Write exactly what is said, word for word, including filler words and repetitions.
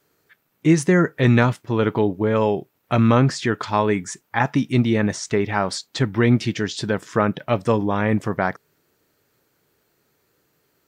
Is there enough political will amongst your colleagues at the Indiana State House to bring teachers to the front of the line for vaccines?